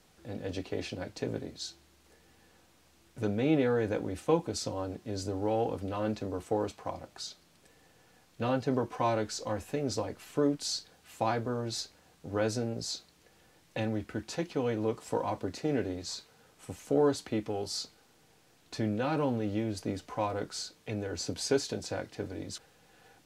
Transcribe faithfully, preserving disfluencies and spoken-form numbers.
and education activities. The main area that we focus on is the role of non-timber forest products. Non-timber products are things like fruits, fibers, resins, and we particularly look for opportunities for forest peoples to not only use these products in their subsistence activities,